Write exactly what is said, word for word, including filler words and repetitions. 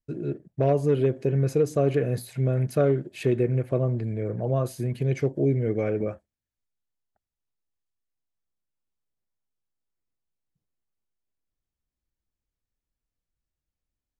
Bazı raplerin mesela sadece enstrümantal şeylerini falan dinliyorum ama sizinkine çok uymuyor galiba.